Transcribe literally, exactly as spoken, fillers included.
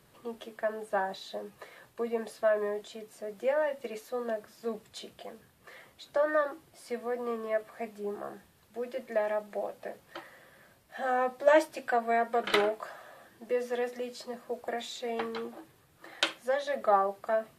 канзаши. Будем с вами учиться делать рисунок зубчики. Что нам сегодня необходимо будет для работы? Пластиковый ободок без различных украшений, зажигалка